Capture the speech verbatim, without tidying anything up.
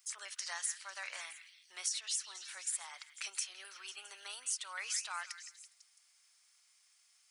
lifted us further in, Mister Swinford said. Continue reading the main story. Start.